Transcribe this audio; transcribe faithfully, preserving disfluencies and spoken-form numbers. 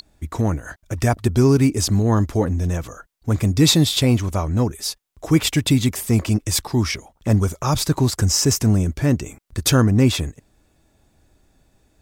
Corner. Adaptability is more important than ever. When conditions change without notice, quick strategic thinking is crucial. And with obstacles consistently impending, determination